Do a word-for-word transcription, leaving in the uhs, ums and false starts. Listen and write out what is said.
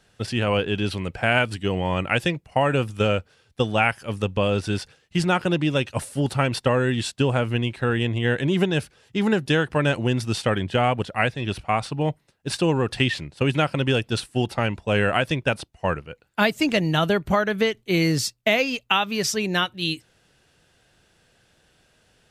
Let's see how it is when the pads go on. I think part of the the lack of the buzz is he's not going to be like a full-time starter. You still have Vinny Curry in here. And even if even if Derek Barnett wins the starting job, which I think is possible, it's still a rotation. So he's not going to be like this full-time player. I think that's part of it. I think another part of it is, A, obviously not the